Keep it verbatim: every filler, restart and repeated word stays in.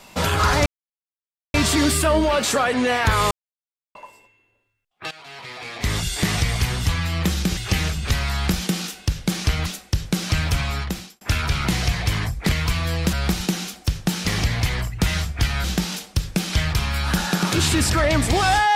I hate you so much right now. She screams, "Wait!"